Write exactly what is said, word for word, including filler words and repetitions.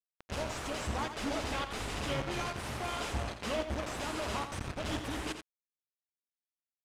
Just like you got, yeah, we are smart. No question, no hacks, everything.